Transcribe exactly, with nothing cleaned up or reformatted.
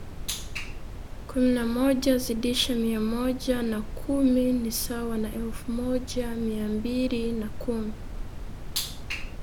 kumi na moja zidisha mia moja na kumi ni sawa na elfu moja mia mbili na kumi.